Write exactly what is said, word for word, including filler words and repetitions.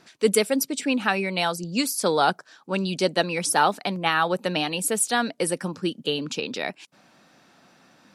The difference between how your nails used to look when you did them yourself and now with the Mani system is a complete game changer.